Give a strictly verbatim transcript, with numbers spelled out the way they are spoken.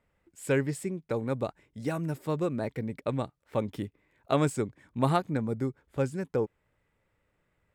servicing ꯇꯧꯅꯕ ꯌꯥꯝꯅ ꯐꯕ ꯃꯦꯀꯥꯅꯤꯛ ꯑꯃ ꯐꯪꯈꯤ ꯑꯃꯁꯨꯡ ꯃꯍꯥꯛꯅ ꯃꯗꯨ ꯐꯖꯅ ꯇꯧ